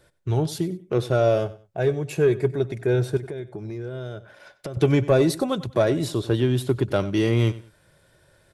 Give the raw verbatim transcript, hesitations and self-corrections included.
No, sí, o sea, hay mucho de qué platicar acerca de comida, tanto en mi país como en tu país. O sea, yo he visto que también